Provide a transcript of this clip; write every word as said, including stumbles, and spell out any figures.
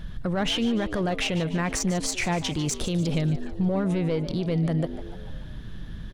A rushing recollection of Maxineff's tragedies came to him, more vivid even than the